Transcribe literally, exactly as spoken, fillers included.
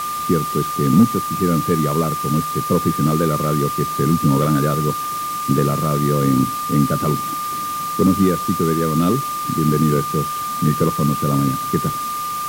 Cierto es que muchos quisieran ser y hablar como este profesional de la radio, que es el último gran hallazgo de la radio en, en Cataluña. Buenos días, Tito de Diagonal. Bienvenido a estos micrófonos de la mañana. ¿Qué tal?